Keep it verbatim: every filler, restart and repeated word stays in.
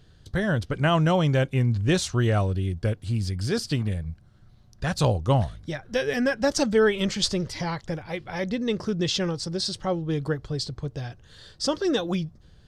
parents, but now knowing that in this reality that he's existing in, that's all gone. Yeah, th- and that, that's a very interesting tack that I, I didn't include in the show notes, so this is probably a great place to put that. Something that we